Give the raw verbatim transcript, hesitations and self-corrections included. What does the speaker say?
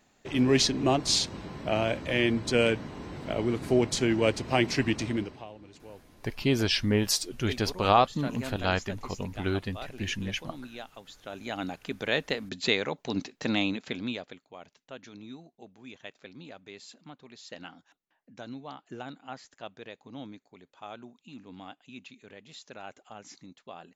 In recent months, uh, and uh, uh, we look forward to uh, to paying tribute to him in the Parliament as well. Der Käse schmilzt durch das Braten und verleiht dem Cordon Bleu den typischen Geschmack. Australjana kibret b'żero punt tnejn fil-mija fil-kwart ta' Ġunju u b'wieħed fil-mija biss matul is-sena. Dan huwa l-anqas tkabbir ekonomiku li bħalu ilu ma jiġi rreġistrat għal snin twal.